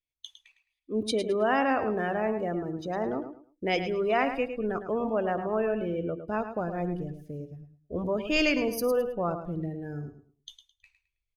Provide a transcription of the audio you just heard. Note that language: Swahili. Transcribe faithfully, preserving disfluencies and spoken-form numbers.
Mche duara una rangi ya manjano na juu yake kuna umbo la moyo lililopakwa rangi ya fedha. Umbo hili ni zuri kwa wapendanao.